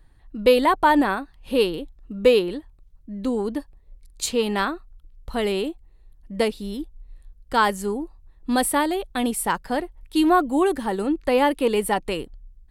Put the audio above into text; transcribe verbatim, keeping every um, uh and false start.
बेला पाना हे बेल, दूध, छेना, फळे, दही, काजू, मसाले आणि साखर किंवा गूळ घालून तयार केले जाते.